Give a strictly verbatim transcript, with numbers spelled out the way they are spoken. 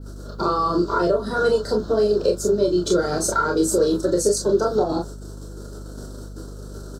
Um, I don't have any complaint. It's a midi dress, obviously, but this is from the Loft.